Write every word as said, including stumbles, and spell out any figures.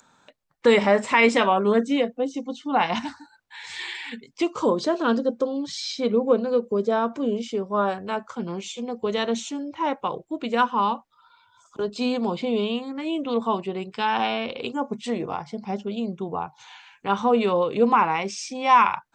对，还是猜一下吧，逻辑也分析不出来啊。就口香糖这个东西，如果那个国家不允许的话，那可能是那国家的生态保护比较好，或者基于某些原因。那印度的话，我觉得应该应该不至于吧，先排除印度吧。然后有有马来西亚。